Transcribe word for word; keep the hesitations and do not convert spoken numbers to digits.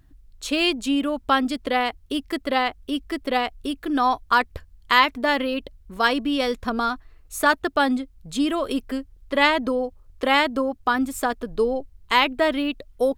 छे जीरो पंज त्रै इक त्रै इक त्रै इक नौ अट्ठ ऐट द रेट वाईबीऐल्ल थमां सत्त पंज जीरो इक त्रै दो त्रै दो पंज सत्त दो ऐट द रेट ओ